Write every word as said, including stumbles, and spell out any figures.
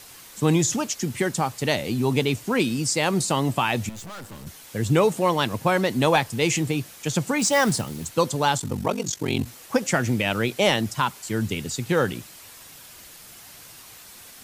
So when you switch to Pure Talk today, you'll get a free Samsung five G smartphone. There's no four-line requirement, no activation fee, just a free Samsung that's built to last with a rugged screen, quick charging battery, and top-tier data security.